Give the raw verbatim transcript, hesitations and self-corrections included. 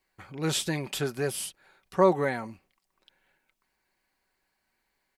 listening to this program.